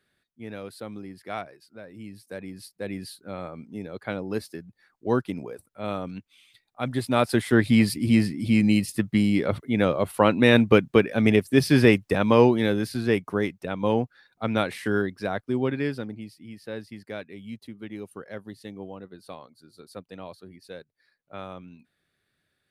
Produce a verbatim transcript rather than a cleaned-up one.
you know, some of these guys that he's that he's that he's um, you know, kind of listed working with. Um, I'm just not so sure he's he's he needs to be a, you know, a front man, but but I mean, if this is a demo, you know, this is a great demo. I'm not sure exactly what it is. I mean, he's he says he's got a YouTube video for every single one of his songs, is something also he said. Um,